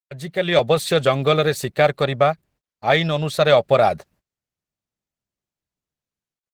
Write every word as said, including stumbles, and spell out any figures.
ଆଜିକାଲି ଅବଶ୍ୟ ଜଙ୍ଗଲରେ ଶିକାର କରିବା, ଆଇନ ଅନୁସାରେ ଅପରାଧ ।